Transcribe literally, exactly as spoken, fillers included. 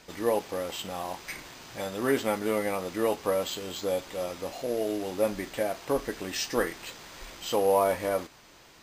the drill press now. And the reason I'm doing it on the drill press is that uh, the hole will then be tapped perfectly straight. So I have